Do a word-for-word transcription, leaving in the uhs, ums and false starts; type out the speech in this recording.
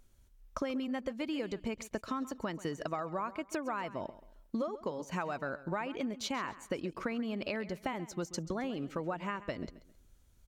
claiming that the video depicts the consequences of our rocket's arrival. Locals, however, write in the chats that Ukrainian air defense was to blame for what happened.